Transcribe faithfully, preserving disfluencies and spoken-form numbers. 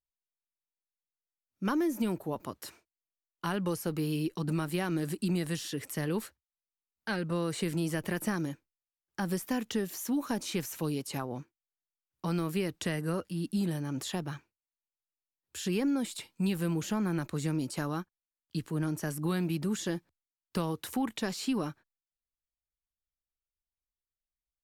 Mamy z nią kłopot. Albo sobie jej odmawiamy w imię wyższych celów, albo się w niej zatracamy, a wystarczy wsłuchać się w swoje ciało. Ono wie, czego i ile nam trzeba. Przyjemność niewymuszona na poziomie ciała i płynąca z głębi duszy to twórcza siła,